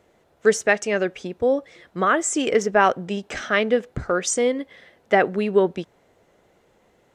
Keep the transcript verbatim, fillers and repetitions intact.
respecting other people. Modesty is about the kind of person that we will be.